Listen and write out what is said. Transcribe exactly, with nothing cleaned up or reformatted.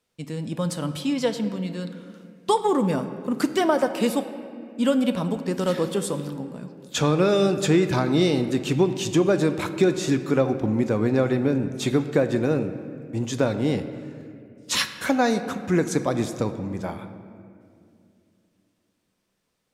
이든 이번처럼 피의자 신분이든 또 부르면 그럼 그때마다 계속 이런 일이 반복되더라도 어쩔 수 없는 건가요? 저는 저희 당이 이제 기본 기조가 좀 바뀌어질 거라고 봅니다. 왜냐하면 지금까지는 민주당이 착한 아이 컴플렉스에 빠져 있었다고 봅니다.